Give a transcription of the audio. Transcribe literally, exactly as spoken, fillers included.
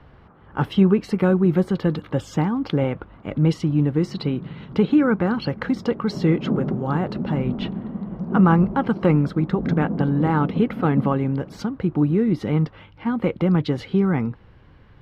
A few weeks ago we visited the Sound Lab at Massey University to hear about acoustic research with Wyatt Page. Among other things, we talked about the loud headphone volume that some people use and how that damages hearing.